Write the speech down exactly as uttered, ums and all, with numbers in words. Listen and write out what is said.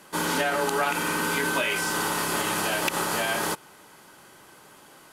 That'll run your place. And, uh, uh,